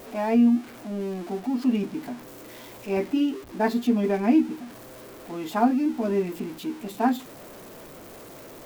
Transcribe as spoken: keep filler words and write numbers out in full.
e hai un, un concurso de hípica, e a ti dáseche moi ben a hípica, pois alguén pode dicirche, estás